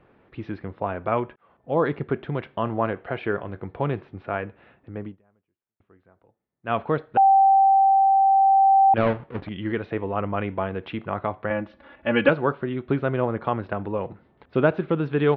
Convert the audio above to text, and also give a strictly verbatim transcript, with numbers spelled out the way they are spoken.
pieces can fly about, or it can put too much unwanted pressure on the components inside and maybe damage your, for example. Now, of course, no, it's, you're going to save a lot of money buying the cheap knockoff brands. And if it does work for you, please let me know in the comments down below. So that's it for this video.